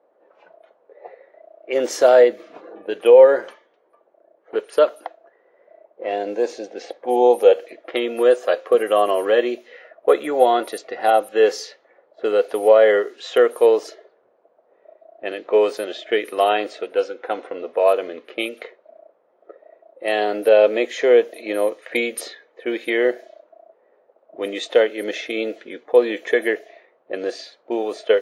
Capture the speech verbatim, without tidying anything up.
Inside the door flips up, and this is the spool that it came with. I put it on already. What you want is to have this so that the wire circles and it goes in a straight line so it doesn't come from the bottom and kink. And uh, make sure it, you know, it feeds through here. When you start your machine, you pull your trigger and this spool will start